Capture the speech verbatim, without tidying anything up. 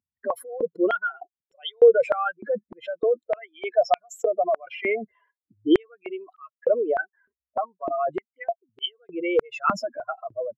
कफूर् पुनः त्रयोदशाधिकत्रिशतोत्तर एकसहस्रतमवर्षे देवगिरिम् आक्रम्य तं पराजित्य देवगिरेः शासकः अभवत्।